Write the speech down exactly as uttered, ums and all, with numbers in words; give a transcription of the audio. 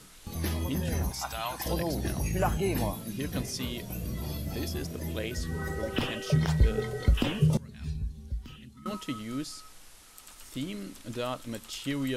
Into the style to the next panel. Je suis largué, moi. And here you can see this is the place where we can choose the, the theme for an amp. And we want to use theme.material